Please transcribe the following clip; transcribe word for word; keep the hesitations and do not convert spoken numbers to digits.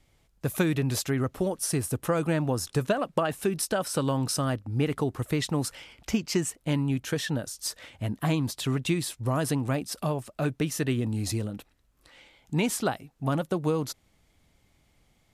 The Food Industry Report says the program was developed by Foodstuffs alongside medical professionals, teachers and nutritionists, and aims to reduce rising rates of obesity in New Zealand. Nestlé, one of the world's